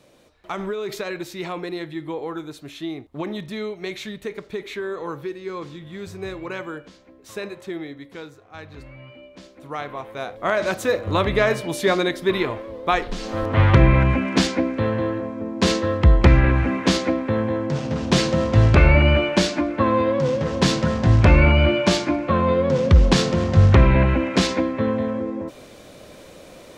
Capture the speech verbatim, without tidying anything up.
I'm really excited to see how many of you go order this machine. When you do, make sure you take a picture or a video of you using it, whatever. Send it to me because I just thrive off that. All right, that's it. Love you guys. We'll see you on the next video. Bye.